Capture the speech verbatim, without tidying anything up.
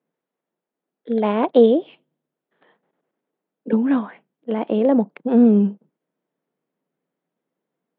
Lá é. Đúng rồi, lá é là một ừm.